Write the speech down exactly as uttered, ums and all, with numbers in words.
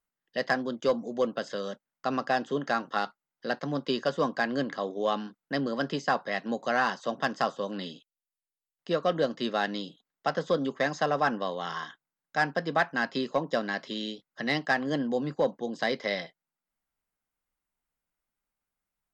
และท่านบุญจมอุบลประเสริฐกรรมการศูนย์กลางพรรครัฐมนตรีกระทรวงการเงินเข้าร่วมในมื้อวันที่ยี่สิบแปดมกราคมสองพันยี่สิบสองนี้เกี่ยวกับเรื่องที่ว่านี้ปัตตชนอยู่แขวงสารวัตรว่าว่าการปฏิบัติหน้าที่ของเจ้าหน้าที่แขนงการเงินบ่มีความโปร่งใสแท้